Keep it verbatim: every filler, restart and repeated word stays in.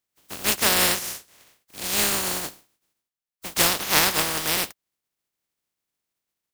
because you don't have a romantic